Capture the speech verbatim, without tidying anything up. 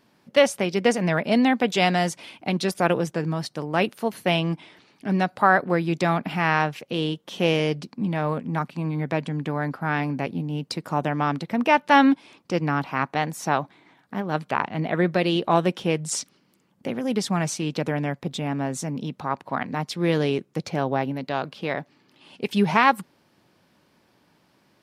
this, they did this, and they were in their pajamas and just thought it was the most delightful thing. And the part where you don't have a kid, you know, knocking on your bedroom door and crying that you need to call their mom to come get them did not happen. So I loved that. And everybody, all the kids, they really just want to see each other in their pajamas and eat popcorn. That's really the tail wagging the dog here. If you have